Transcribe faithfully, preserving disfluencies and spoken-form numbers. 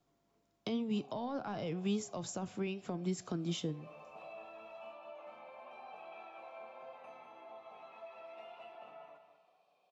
And we all are at risk of suffering from this condition.